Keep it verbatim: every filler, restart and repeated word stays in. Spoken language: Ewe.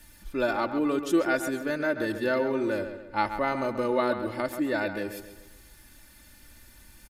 ƒle abolo tso asi vɛ na ɖeviawo le aƒea me be woaɖu hafi yeaɖe